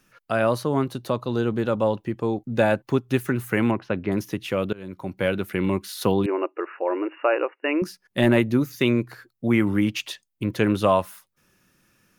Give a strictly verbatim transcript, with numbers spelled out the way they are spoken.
I also want to talk a little bit about people that put different frameworks against each other and compare the frameworks solely on a performance side of things. And I do think we reached, in terms of